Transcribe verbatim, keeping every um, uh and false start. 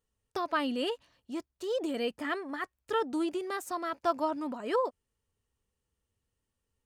तपाईँले यति धेरै काम मात्र दुई दिनमा समाप्त गर्नुभयो?